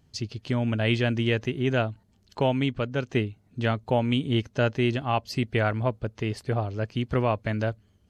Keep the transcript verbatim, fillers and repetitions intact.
ਸੀ ਕਿ ਕਿਉਂ ਮਨਾਈ ਜਾਂਦੀ ਹੈ ਅਤੇ ਇਹਦਾ ਕੌਮੀ ਪੱਧਰ 'ਤੇ ਜਾਂ ਕੌਮੀ ਏਕਤਾ 'ਤੇ ਜਾਂ ਆਪਸੀ ਪਿਆਰ ਮੁਹੱਬਤ 'ਤੇ ਇਸ ਤਿਉਹਾਰ ਦਾ ਕੀ ਪ੍ਰਭਾਵ ਪੈਂਦਾ।